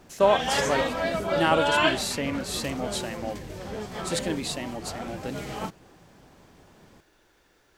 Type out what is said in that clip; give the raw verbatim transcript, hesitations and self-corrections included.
Thought like now it'll just be the same, same old, same old. It's just gonna be same old, same old. Then